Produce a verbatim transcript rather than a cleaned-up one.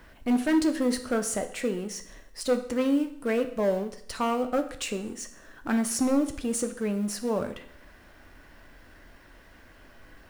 in front of whose close-set trees stood three great bold, tall oak trees on a smooth piece of green sward.